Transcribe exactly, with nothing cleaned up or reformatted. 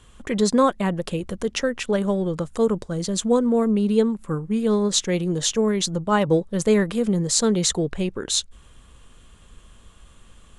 It does not advocate that the Church lay hold of the photoplays as one more medium for re-illustrating the stories of the Bible as they are given in the Sunday school papers.